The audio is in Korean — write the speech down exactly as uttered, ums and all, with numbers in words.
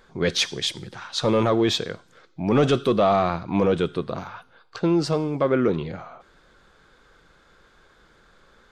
외치고 있습니다. 선언하고 있어요. 무너졌도다, 무너졌도다. 큰 성 바벨론이여.